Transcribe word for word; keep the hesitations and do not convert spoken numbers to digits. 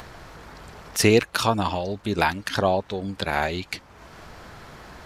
Circa eine halbe Lenkradumdrehung.